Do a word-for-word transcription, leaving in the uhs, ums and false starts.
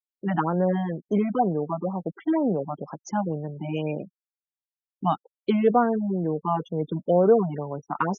근데 나는 일반 요가도 하고 플레잉 요가도 같이 하고 있는데 막 일반 요가 중에 좀 어려운 이런 거 있어.